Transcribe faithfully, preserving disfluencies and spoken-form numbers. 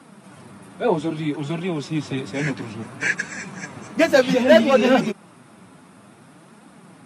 Ouais, aujourd'hui, aujourd'hui aussi, c'est un autre jour.